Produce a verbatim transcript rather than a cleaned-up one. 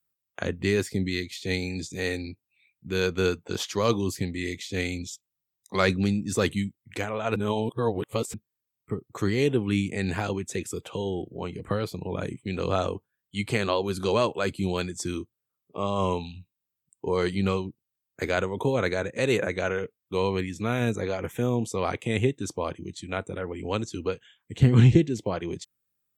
ideas can be exchanged and the, the, the struggles can be exchanged. Like when it's like you got a lot of know girl with fussing creatively and how it takes a toll on your personal life. You know, how you can't always go out like you wanted to. Um, or, you know, I got to record, I got to edit, I got to go over these lines, I got to film, so I can't hit this party with you. Not that I really wanted to, but I can't really hit this party with you.